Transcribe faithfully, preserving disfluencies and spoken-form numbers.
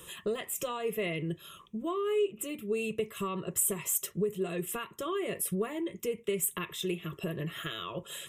Let's dive in. Why did we become obsessed with low-fat diets? When did this actually happen and how?